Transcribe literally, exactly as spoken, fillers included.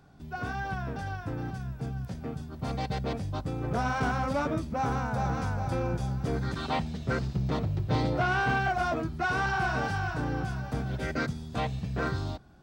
Fly, robin, fly. Fly, robin, fly.